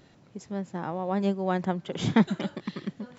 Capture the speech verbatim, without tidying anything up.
Christmas ah one one year go one time church